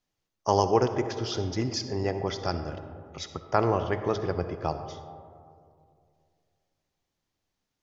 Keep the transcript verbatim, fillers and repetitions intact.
Elabora textos senzills en llengua estàndard, respectant les regles gramaticals.